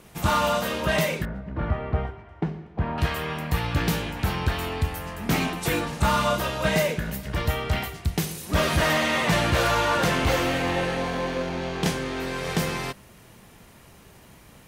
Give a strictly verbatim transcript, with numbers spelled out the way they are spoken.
All the way. Reach you all the way. Rosanna, yeah.